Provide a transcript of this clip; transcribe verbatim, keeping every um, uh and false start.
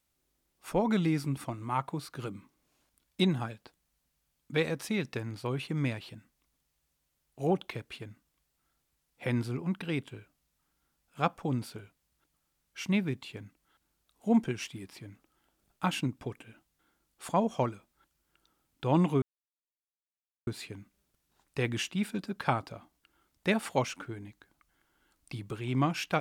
Vorgelesen von Markus Grimm. Inhalt: Wer erzählt denn solche Märchen? Rotkäppchen, Hänsel und Gretel, Rapunzel, Schneewittchen, Rumpelstilzchen, Aschenputtel, Frau Holle, Dornröschen, der gestiefelte Kater, der Froschkönig, die Bremer Stadt